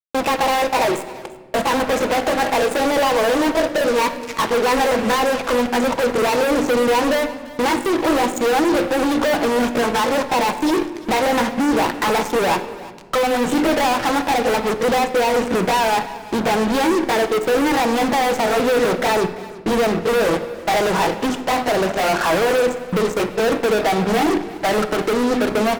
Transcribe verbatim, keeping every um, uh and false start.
Para el país. Estamos, por supuesto, fortaleciendo la bohemia porteña, apoyando a los bares como espacios culturales y generando más circulación de público en nuestros barrios para así darle más vida a la ciudad. Como municipio trabajamos para que la cultura sea disfrutada y también para que sea una herramienta de desarrollo local y de empleo para los artistas, para los trabajadores del sector, pero también para los porteños y porteñas